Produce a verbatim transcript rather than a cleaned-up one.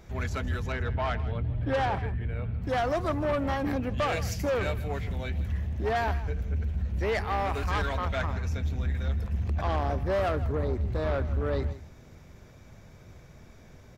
twenty some years later buying one. Yeah. You know? Yeah, a little bit more than nine hundred bucks, yes, too. Yeah, unfortunately. Yeah. They are hot, hot, on the back hot. Of it, essentially, you know? Oh, they are great. They are great.